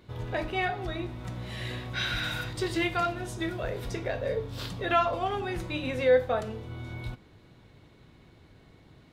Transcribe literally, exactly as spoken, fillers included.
I can't wait to take on this new life together. It won't always be easy or fun,